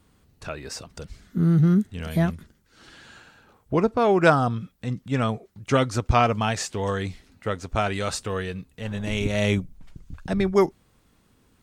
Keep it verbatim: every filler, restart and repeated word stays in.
tell you something. Mm-hmm. You know what yep. I mean? What about, um, and you know, drugs are part of my story. Drugs are part of your story. And, and in A A, I mean, we're,